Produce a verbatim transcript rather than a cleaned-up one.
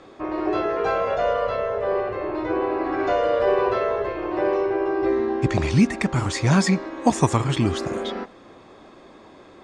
Επιμελείται και παρουσιάζει ο Θοδωρός Λούσταρας.